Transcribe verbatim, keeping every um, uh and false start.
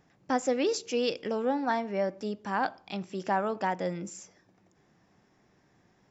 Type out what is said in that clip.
Pasir Ris Street Lorong One Realty Park and Figaro Gardens